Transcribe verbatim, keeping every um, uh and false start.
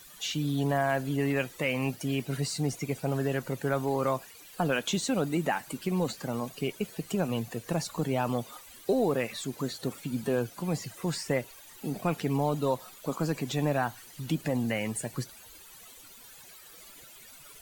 Cina, video divertenti, professionisti che fanno vedere il proprio lavoro. Allora, ci sono dei dati che mostrano che effettivamente trascorriamo ore su questo feed, come se fosse in qualche modo qualcosa che genera dipendenza. Questo